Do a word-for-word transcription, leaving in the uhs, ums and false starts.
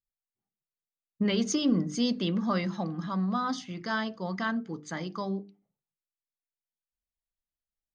你知唔知點去紅磡媽樹街嗰間缽仔糕